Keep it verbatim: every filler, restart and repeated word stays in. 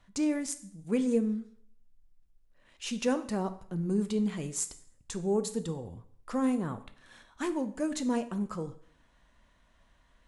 Dearest William. She jumped up and moved in haste towards the door, crying out, I will go to my uncle.